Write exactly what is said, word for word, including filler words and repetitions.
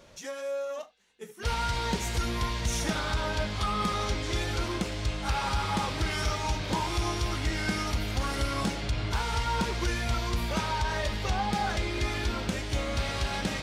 Yeah, if lights don't shine on you, I will pull you through. I will fight for you again.